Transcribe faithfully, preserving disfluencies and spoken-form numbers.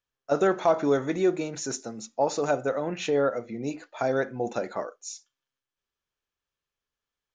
Other popular video game systems also have their own share of unique pirate multicarts.